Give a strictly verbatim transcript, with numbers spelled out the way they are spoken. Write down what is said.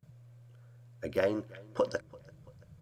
Again, put the